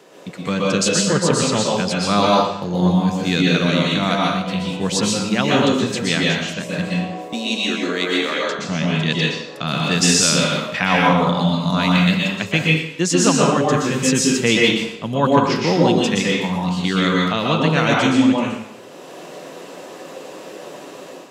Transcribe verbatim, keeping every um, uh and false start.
But uh, springboard somersault as well, along with the other that you got, making for some yellow defense reactions that can feed your graveyard to try and get uh, this uh, power online. And I think this is a more defensive take, a more controlling take on the hero. Uh, one thing I do want to